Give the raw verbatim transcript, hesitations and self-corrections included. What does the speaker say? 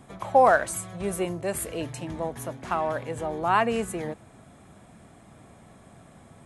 Of course, using this eighteen volts of power is a lot easier.